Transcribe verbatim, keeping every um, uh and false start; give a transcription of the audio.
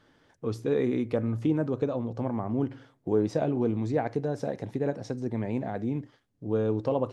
أست- كان في ندوه كده او مؤتمر معمول، وسالوا المذيعه كده، سأل- كان في ثلاث اساتذه جامعيين قاعدين و- وطلبه